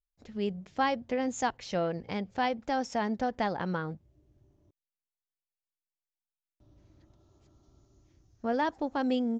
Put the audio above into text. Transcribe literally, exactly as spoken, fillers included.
with five transaction and five thousand total amount. Wala po kaming